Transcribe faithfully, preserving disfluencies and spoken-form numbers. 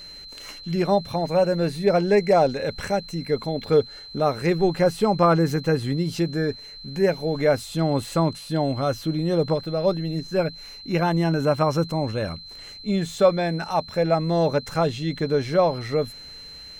L'Iran prendra des mesures légales et pratiques contre la révocation par les États-Unis des dérogations aux sanctions, a souligné le porte-parole du ministère iranien des Affaires étrangères. Une semaine après la mort tragique de Georges